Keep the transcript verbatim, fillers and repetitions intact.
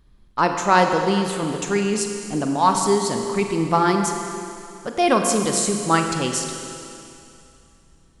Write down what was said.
I've tried the leaves from the trees and the mosses and creeping vines, but they don't seem to suit my taste.